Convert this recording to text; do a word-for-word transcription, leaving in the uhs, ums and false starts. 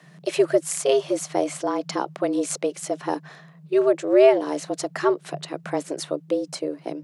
If you could see his face light up when he speaks of her, you would realize what a comfort her presence would be to him.